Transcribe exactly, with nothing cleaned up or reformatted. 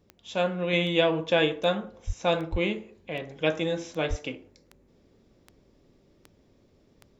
Shan Rui Yao Cai Tang, Soon Kuih and Glutinous Rice Cake